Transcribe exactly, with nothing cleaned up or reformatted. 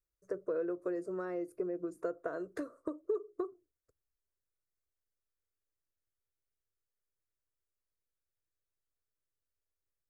este pueblo, por eso, mae, es que me gusta tanto.